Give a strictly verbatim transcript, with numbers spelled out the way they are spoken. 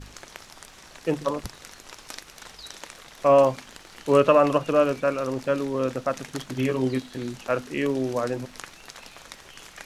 انت بقى. اه. وطبعا رحت بقى بتاع الالوميتال ودفعت فلوس كتير وجبت مش عارف ايه وبعدين.